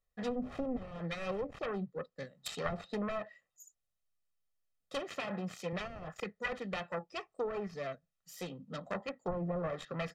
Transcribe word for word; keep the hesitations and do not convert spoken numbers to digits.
de ensinar, né? Isso é o importante. Eu acho que uma... quem sabe ensinar, você pode dar qualquer coisa, sim, não qualquer coisa, lógico, mas